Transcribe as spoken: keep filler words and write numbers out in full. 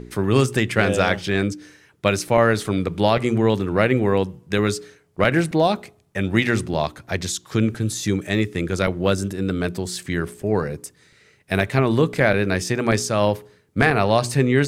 for real estate transactions. Yeah. But as far as from the blogging world and the writing world, there was writer's block and reader's block. I just couldn't consume anything because I wasn't in the mental sphere for it. And I kind of look at it and I say to myself, man, I lost ten years